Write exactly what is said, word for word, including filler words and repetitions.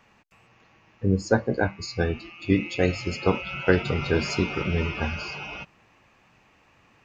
In the second episode, Duke chases Doctor Proton to a secret moon base.